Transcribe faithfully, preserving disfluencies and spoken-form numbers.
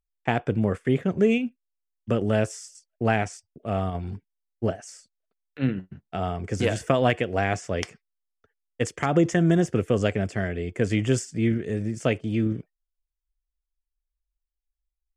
happen more frequently, but less last um less. Mm. Um, because yeah. it just felt like it lasts like it's probably ten minutes, but it feels like an eternity because you just you it's like you